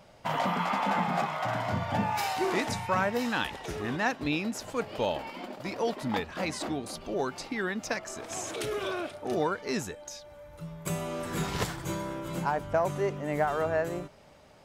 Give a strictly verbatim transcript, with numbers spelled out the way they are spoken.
It's Friday night, and that means football, the ultimate high school sport here in Texas. Or is it? I felt it, and it got real heavy.